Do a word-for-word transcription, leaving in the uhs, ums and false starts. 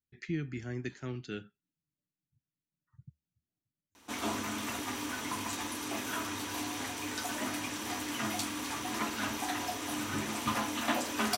appear behind the counter.